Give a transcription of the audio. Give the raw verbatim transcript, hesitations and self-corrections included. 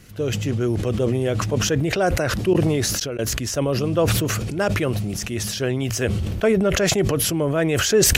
W Tości był, podobnie jak w poprzednich latach, turniej strzelecki samorządowców na Piątnickiej Strzelnicy. To jednocześnie podsumowanie wszystkich